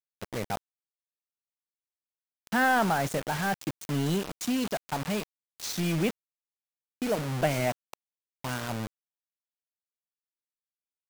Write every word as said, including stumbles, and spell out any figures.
โอเคครับห้า mindset และห้า tips นี้ที่จะทำให้ชีวิตที่เราแบกความ